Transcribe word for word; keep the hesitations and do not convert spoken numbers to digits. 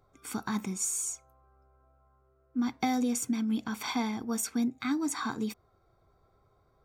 for others. My earliest memory of her was when I was hardly